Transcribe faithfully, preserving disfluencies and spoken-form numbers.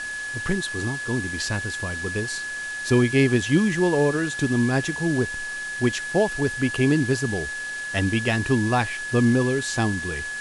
The prince was not going to be satisfied with this, so he gave his usual orders to the magical whip, which forthwith became invisible, and began to lash the miller soundly.